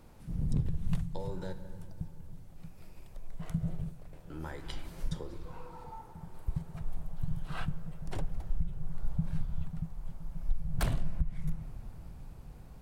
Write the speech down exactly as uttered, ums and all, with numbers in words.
all that Mike told you.